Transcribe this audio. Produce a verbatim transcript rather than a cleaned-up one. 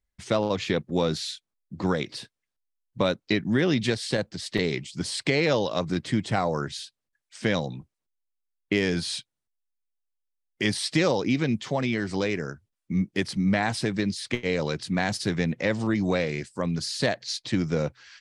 fellowship was great, but it really just set the stage. The scale of the Two Towers film is is still, even twenty years later, it's massive in scale. It's massive in every way, from the sets to the